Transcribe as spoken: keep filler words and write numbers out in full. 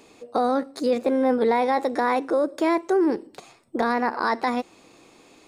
और कीर्तन में बुलाएगा तो गाय को क्या तुम गाना आता है?